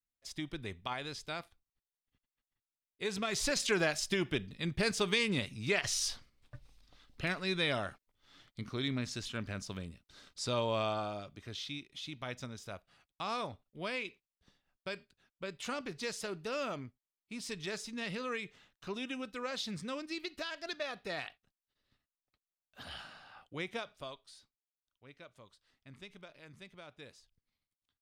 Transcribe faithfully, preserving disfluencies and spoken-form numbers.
stupid they buy this stuff? Is my sister that stupid in Pennsylvania? Yes. Apparently they are, including my sister in Pennsylvania. So, uh, because she, she bites on this stuff. Oh, wait, but, but Trump is just so dumb. He's suggesting that Hillary colluded with the Russians. No one's even talking about that. Wake up, folks. Wake up, folks. And think about, and think about this.